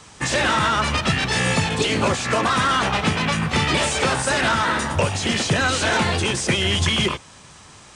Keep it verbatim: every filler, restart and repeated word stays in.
Žena, divoško má, je ztracená, oči šelem ti svítí.